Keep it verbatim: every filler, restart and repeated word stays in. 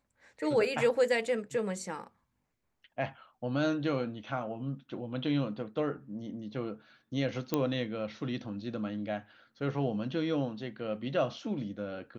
就是的，我一直哎会在这这么想。哎，我们就你看，我们就我们就用就都是你你就你也是做那个数理统计的嘛，应该，所以说我们就用这个比较数理的